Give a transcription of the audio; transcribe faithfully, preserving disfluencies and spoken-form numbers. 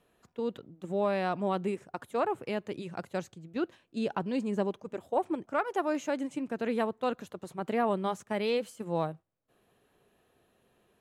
Тут двое молодых актеров, это их актерский дебют, и одну из них зовут Купер Хоффман. Кроме того, еще один фильм, который я вот только что посмотрела, но, скорее всего,